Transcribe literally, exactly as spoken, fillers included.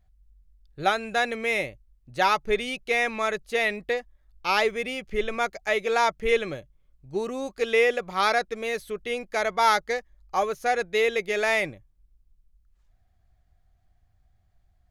लन्दनमे, जाफरीकेँ merchant Ivory फिल्मक अगिला film 'गुरू'क लेल भारतमे शूटिङ्ग करबाक अवसर देल गेलनि।